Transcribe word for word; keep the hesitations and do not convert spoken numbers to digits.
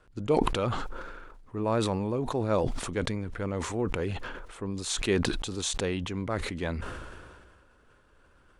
The Doctor relies on local help for getting the pianoforte from the skid to the stage and back again.